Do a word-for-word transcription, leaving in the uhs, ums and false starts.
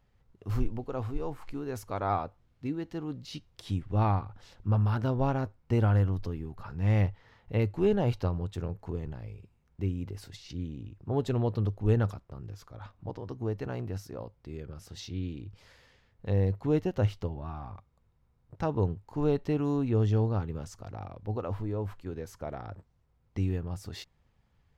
僕ら不要不急ですからって言えてる時期は、まあ、まだ笑ってられるというかね、えー、食えない人はもちろん食えないでいいですし、もちろんもともと食えなかったんですから、もともと食えてないんですよって言えますし、えー、食えてた人は多分食えてる余剰がありますから、僕ら不要不急ですからって言えますし、